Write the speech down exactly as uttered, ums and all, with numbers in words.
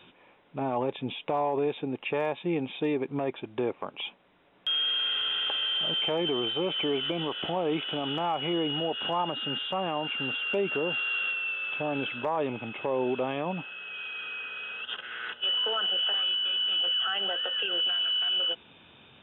Now let's install this in the chassis and see if it makes a difference. Okay, the resistor has been replaced and I'm now hearing more promising sounds from the speaker. Turn this volume control down. It's going to say this time that the fuse manufacturer